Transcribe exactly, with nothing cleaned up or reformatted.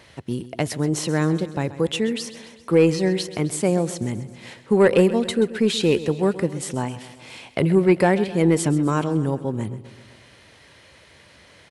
as when surrounded by butchers, grazers, and salesmen who were able to appreciate the work of his life and who regarded him as a model nobleman.